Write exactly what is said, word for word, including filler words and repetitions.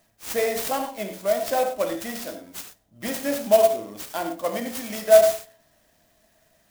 say some influential politicians, business moguls, and community leaders